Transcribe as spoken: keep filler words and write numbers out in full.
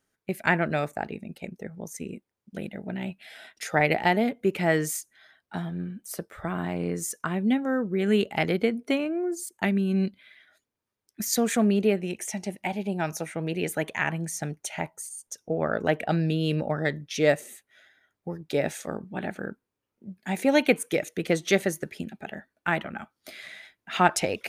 If I don't know if that even came through. We'll see later when I try to edit because um surprise, I've never really edited things. I mean, social media, the extent of editing on social media is like adding some text or like a meme or a GIF or GIF or whatever. I feel like it's GIF because GIF is the peanut butter. I don't know. Hot take.